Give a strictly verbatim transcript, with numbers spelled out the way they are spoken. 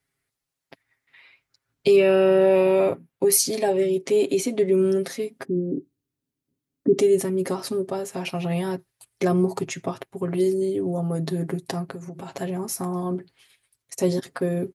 Et euh, aussi, la vérité, essaie de lui montrer que, que t'aies des amis garçons ou pas, ça change rien à l'amour que tu portes pour lui ou en mode le temps que vous partagez ensemble. C'est-à-dire que